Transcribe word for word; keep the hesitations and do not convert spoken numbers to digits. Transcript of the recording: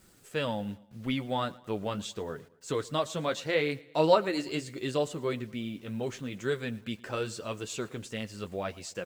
film, we want the one story. So it's not so much, hey, a lot of it is, is, is also going to be emotionally driven because of the circumstances of why he stepped